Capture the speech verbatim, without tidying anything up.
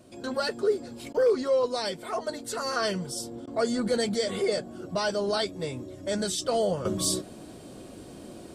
directly through your life. How many times are you going to get hit by the lightning and the storms?